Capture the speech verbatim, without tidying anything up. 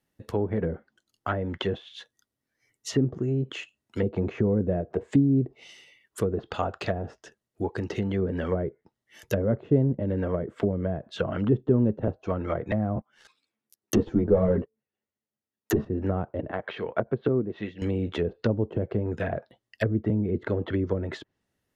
pull hitter. I'm just simply ch- making sure that the feed for this podcast will continue in the right direction and in the right format. So I'm just doing a test run right now. Disregard, this is not an actual episode. This is me just double checking that everything is going to be running